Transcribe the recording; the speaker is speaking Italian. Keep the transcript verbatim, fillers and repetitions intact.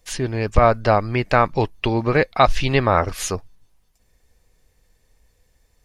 va da metà ottobre a fine marzo.